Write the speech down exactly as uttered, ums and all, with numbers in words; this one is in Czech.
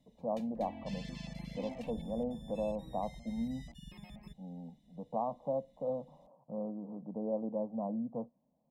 sociálními dávkami, které se teď měly, které stát umí vyplácet, kde je lidé znají. To je